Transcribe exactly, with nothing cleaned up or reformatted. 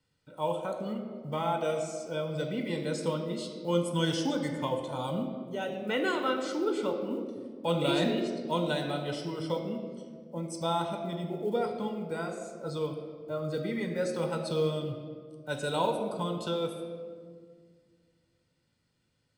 auch hatten, war, dass äh, unser Baby-Investor und ich uns neue Schuhe gekauft haben. Ja, die Männer waren Schuhe shoppen. Online, online waren wir Schuhe shoppen. Und zwar hatten wir die Beobachtung, dass, also äh, unser Baby-Investor hatte, als er laufen konnte,